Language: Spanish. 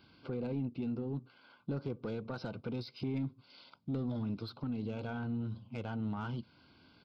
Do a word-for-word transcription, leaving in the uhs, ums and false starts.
fuera y entiendo lo que puede pasar, pero es que los momentos con ella eran, eran mágicos.